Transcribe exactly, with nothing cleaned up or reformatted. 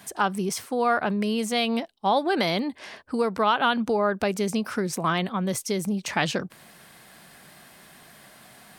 of these four amazing, all women, who were brought on board by Disney Cruise Line on this Disney Treasure.